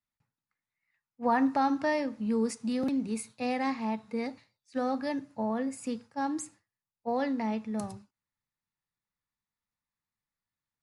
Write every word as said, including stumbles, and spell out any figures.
One bumper used during this era had the slogan All sitcoms, all night long.